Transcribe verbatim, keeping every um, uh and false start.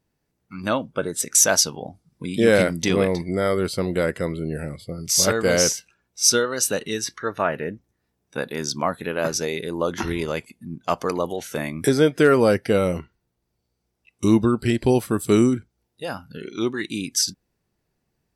No, but it's accessible. We, yeah, you can do well, it. Now there's some guy comes in your house. Like service, that. service that is provided, that is marketed as a, a luxury, like an upper level thing. Isn't there like uh, Uber people for food? Yeah, Uber Eats.